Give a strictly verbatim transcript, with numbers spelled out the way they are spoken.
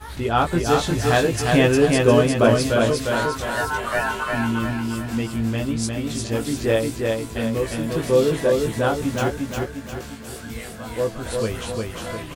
The opposition had its candidates going by special means, making many speeches every day, and most of the voters that could not be or persuaded.